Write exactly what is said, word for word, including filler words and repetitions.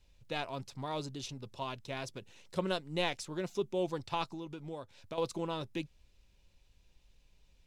that on tomorrow's edition of the podcast. But coming up next, we're going to flip over and talk a little bit more about what's going on with Big